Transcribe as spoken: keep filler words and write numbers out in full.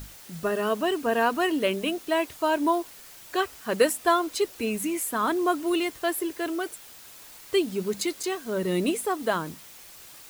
برابر برابر landing plate فارمو کتھ حدس تام چھ تیزی سان مقبولیت حاصل کرمژ تہٕ یہ وچھتھ چھےٚ حیرانی سپدان۔